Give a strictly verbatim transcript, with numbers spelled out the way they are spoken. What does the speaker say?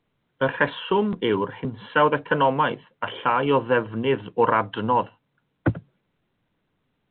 Y rheswm yw'r hinsawdd economaidd a llai o ddefnydd o'r adnodd.